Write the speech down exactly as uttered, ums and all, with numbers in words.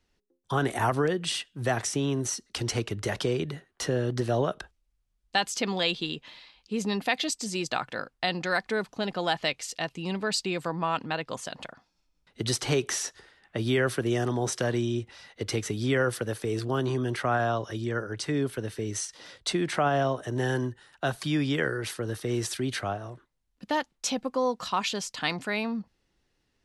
On average, vaccines can take a decade to develop. That's Tim Leahy. He's an infectious disease doctor and director of clinical ethics at the University of Vermont Medical Center. It just takes a year for the animal study. It takes a year for the phase one human trial, a year or two for the phase two trial, and then a few years for the phase three trial. But that typical cautious timeframe,